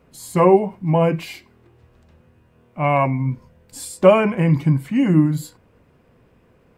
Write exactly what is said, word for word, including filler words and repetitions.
so much um, stun and confuse